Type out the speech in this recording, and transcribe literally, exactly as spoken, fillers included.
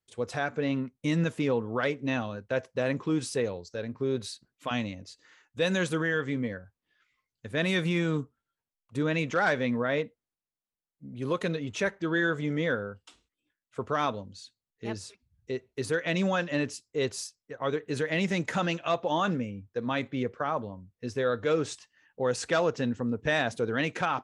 what's happening in the field right now. That, that includes sales, that includes finance. Then there's the rear view mirror. If any of you do any driving, right? You look in the, you check the rear view mirror for problems. Is yep. it, is there anyone, and it's, it's, are there, is there anything coming up on me that might be a problem? Is there a ghost or a skeleton from the past? Are there any cops